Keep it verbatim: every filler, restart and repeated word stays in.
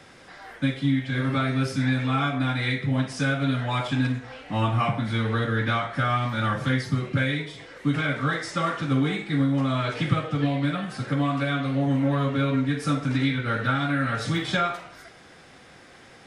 Thank you to everybody listening in live, ninety-eight point seven, and watching in on Hopkinsville Rotary dot com and our Facebook page. We've had a great start to the week, and we want to keep up the momentum, so come on down to War Memorial Building and get something to eat at our diner and our sweet shop.